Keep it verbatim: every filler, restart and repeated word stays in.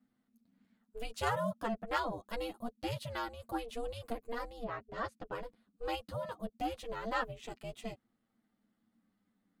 વિચારો, કલ્પનાઓ અને ઉત્તેજનાની કોઈ જૂની ઘટનાની યાદદાસ્ત પણ મૈથુન ઉત્તેજના લાવી શકે છે.